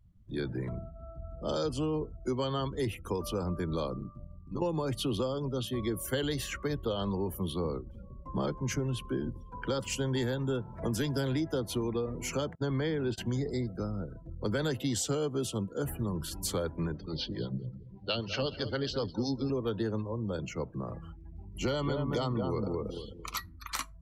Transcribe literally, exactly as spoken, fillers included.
Ihr Ding. Also übernahm ich kurzerhand den Laden. Nur um euch zu sagen, dass ihr gefälligst später anrufen sollt. Malt ein schönes Bild, klatscht in die Hände und singt ein Lied dazu oder schreibt eine Mail, ist mir egal. Und wenn euch die Service- und Öffnungszeiten interessieren, dann schaut gefälligst auf Google oder deren Online-Shop nach. German Gunworks.